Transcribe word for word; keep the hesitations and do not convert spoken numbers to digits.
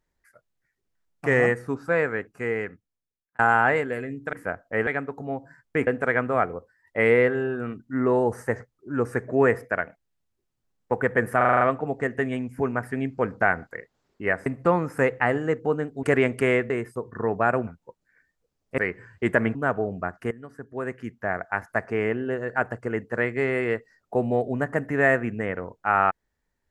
Que Ajá. sucede que a él, él interesa, él entregando como, pica, entregando algo, él lo, se- lo secuestran porque pensaban como que él tenía información importante. Y así entonces a él le ponen, querían que de eso robara un banco. Sí, y también una bomba que él no se puede quitar hasta que él, eh, hasta que le entregue como una cantidad de dinero